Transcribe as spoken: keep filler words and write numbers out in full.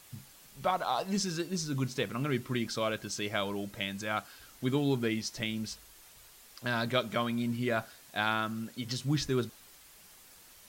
But uh, this is a, this is a good step, and I'm going to be pretty excited to see how it all pans out with all of these teams uh, got going in here. Um, you just wish there was